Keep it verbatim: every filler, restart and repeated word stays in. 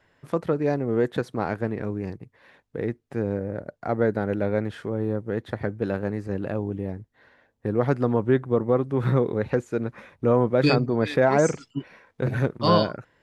الفترة دي يعني ما بقتش اسمع اغاني قوي يعني. بقيت آه، ابعد عن الاغاني شوية، بقيتش احب الاغاني زي الاول يعني. الواحد لما بيكبر برضو ويحس ان لو ما بقاش ب- عنده ب- بص، مشاعر اه ما